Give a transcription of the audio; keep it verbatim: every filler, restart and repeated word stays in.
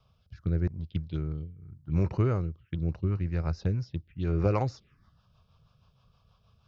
puisqu'on avait une équipe de, de Montreux, hein, de Montreux, Rivière-à-Sens, et puis euh, Valence.